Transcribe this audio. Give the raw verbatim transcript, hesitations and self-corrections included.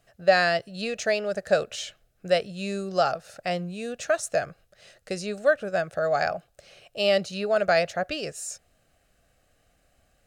that you train with a coach that you love and you trust them because you've worked with them for a while and you want to buy a trapeze.